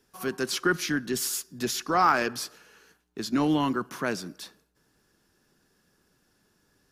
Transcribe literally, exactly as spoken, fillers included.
that Scripture dis- describes is no longer present.